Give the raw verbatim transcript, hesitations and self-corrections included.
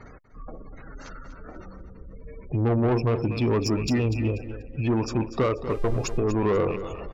Но можно это делать за деньги, делать вот так, потому что я дурак.